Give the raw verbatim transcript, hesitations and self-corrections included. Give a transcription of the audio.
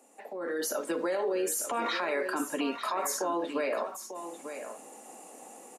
Headquarters of the railway's spot hire company Cotswold Rail.